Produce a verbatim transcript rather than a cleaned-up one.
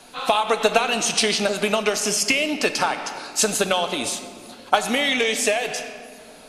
fabric that that institution has been under sustained attack since the noughties. As Mary Lou said,